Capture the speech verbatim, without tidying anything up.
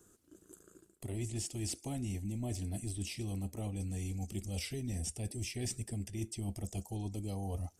Правительство Испании внимательно изучило направленное ему приглашение стать участником Третьего протокола договора.